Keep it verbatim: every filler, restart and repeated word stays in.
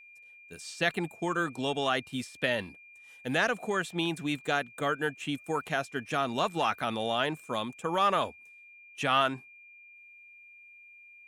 the second quarter global I T spend. And that, of course, means we've got Gartner chief forecaster John Lovelock on the line from Toronto. John,